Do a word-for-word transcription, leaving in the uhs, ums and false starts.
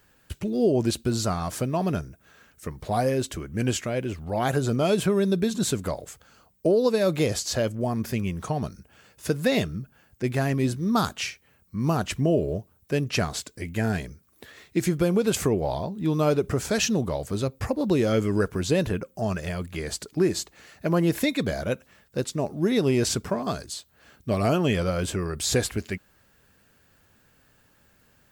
explore this bizarre phenomenon. From players to administrators, writers and those who are in the business of golf, all of our guests have one thing in common. For them, the game is much, much more than just a game. If you've been with us for a while, you'll know that professional golfers are probably overrepresented on our guest list. And when you think about it, that's not really a surprise. Not only are those who are obsessed with the